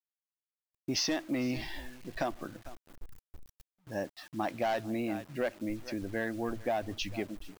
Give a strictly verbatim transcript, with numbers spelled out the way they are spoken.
He sent me the Comforter that might guide me and direct me through the very Word of God that you give me to.